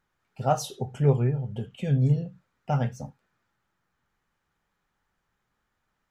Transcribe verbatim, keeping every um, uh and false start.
grâce au chlorure de thionyle par exemple.